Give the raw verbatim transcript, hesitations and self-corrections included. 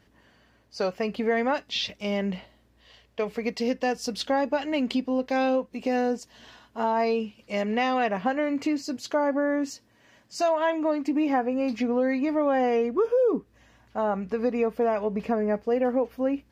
So thank you very much, and don't forget to hit that subscribe button and keep a lookout, because I am now at one hundred two subscribers, so I'm going to be having a jewelry giveaway. Woohoo! Um, the video for that will be coming up later, hopefully.